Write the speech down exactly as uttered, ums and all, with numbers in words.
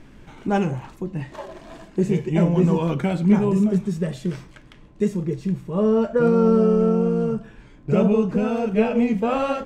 No, no, no. Fuck that. This is the, you don't want no uh, Casamigos? Nah, this, this, this is that shit. This will get you fucked up. Double cup got me fucked.